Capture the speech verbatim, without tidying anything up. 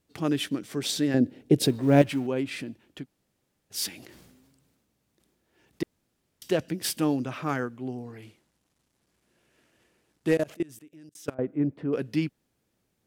punishment for sin. It's a graduation to blessing. Stepping stone to higher glory. Death is the insight into a deep